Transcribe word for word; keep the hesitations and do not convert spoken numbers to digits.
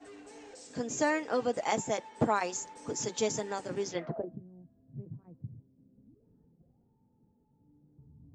Concern over the asset price could suggest another reason to continue rate hiking.